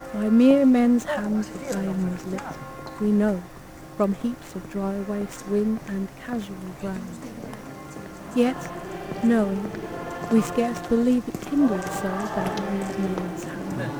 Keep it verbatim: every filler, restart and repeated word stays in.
By mere men's hands the flame was lit, we know, from heaps of dry waste wind and casual ground. Yet, knowing, we scarce believe it kindled so by any man's hand.